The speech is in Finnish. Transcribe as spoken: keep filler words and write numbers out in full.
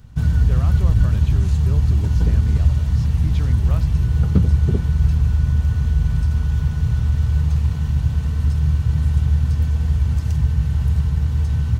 Their outdoor furniture is built to withstand the elements, featuring rust.